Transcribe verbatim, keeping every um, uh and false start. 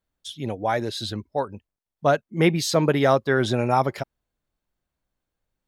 you know, why this is important. But maybe somebody out there is in an avocado